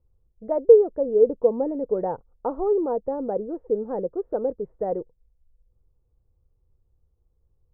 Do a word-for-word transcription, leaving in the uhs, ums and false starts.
గడ్డి యొక్క ఏడు కొమ్మలను కూడా అహోయ్ మాత మరియు సింహాలకు సమర్పిస్తారు.